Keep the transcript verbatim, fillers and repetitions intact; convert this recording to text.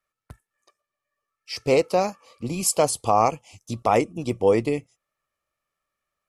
Später ließ das Paar die beiden Gebäude